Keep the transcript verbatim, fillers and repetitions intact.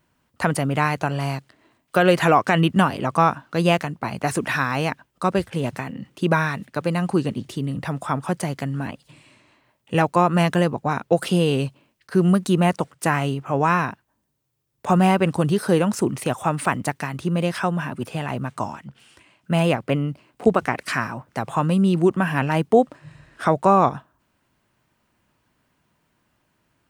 ทำใจไม่ได้ตอนแรกก็เลยทะเลาะกันนิดหน่อยแล้วก็ก็แยกกันไปแต่สุดท้ายอ่ะก็ไปเคลียร์กันที่บ้านก็ไปนั่งคุยกันอีกทีนึงทำความเข้าใจกันใหม่แล้วก็แม่ก็เลยบอกว่าโอเคคือเมื่อกี้แม่ตกใจเพราะว่าพอแม่เป็นคนที่เคยต้องสูญเสียความฝันจากการที่ไม่ได้เข้ามหาวิทยาลัยมาก่อนแม่อยากเป็นผู้ประกาศข่าวแต่พอไม่มีวุฒิมหาลัยปุ๊บเขาก็